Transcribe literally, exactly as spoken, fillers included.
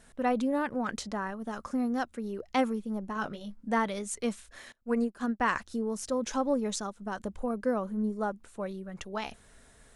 But I do not want to die without clearing up for you everything about me. That is, if, when you come back, you will still trouble yourself about the poor girl whom you loved before you went away."